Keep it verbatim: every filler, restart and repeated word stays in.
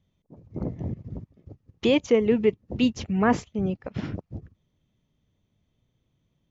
Петя любит пить Масленников.